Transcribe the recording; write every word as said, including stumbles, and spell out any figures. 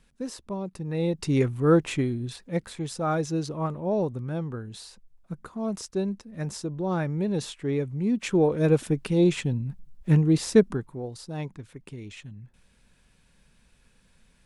This spontaneity of virtues exercises on all the members a constant and sublime ministry of mutual edification and reciprocal sanctification.